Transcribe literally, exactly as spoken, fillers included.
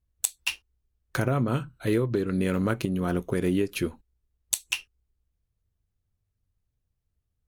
Karama aye obedo nino ma kinywalo kwede Yecu.